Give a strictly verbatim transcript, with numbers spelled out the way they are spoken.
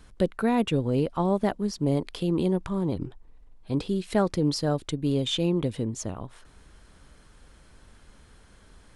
But gradually all that was meant came in upon him, and he felt himself to be ashamed of himself.